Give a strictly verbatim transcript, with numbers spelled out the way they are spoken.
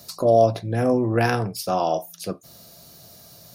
scored no runs off the